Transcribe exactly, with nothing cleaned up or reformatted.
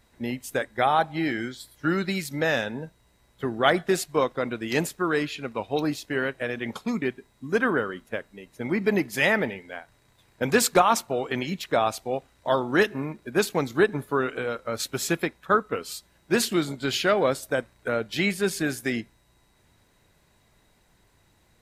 techniques that God used through these men to write this book under the inspiration of the Holy Spirit, and it included literary techniques. And we've been examining that. And this gospel, in each gospel, are written, this one's written for a, a specific purpose. This was to show us that uh, Jesus is the